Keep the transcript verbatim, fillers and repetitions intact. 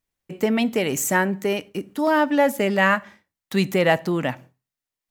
Tema interesante. Tú hablas de la tuiteratura.